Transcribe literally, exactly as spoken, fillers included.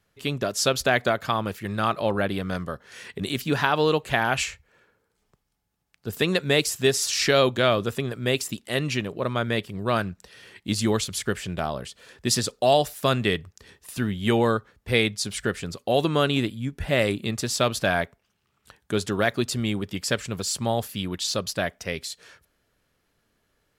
dot substack dot com if you're not already a member. And if you have a little cash, the thing that makes this show go, the thing that makes the engine at What Am I Making run, is your subscription dollars. This is all funded through your paid subscriptions. All the money that you pay into Substack goes directly to me, with the exception of a small fee which Substack takes